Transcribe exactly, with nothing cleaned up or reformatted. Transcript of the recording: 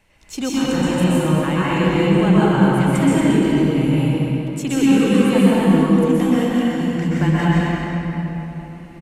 치료 과정에서 아이들의 공부와 상처를 때문에 치료 이후 의사가 생각하기 금방